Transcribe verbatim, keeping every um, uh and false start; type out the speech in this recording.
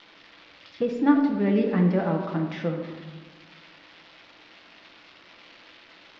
It's not really under our control.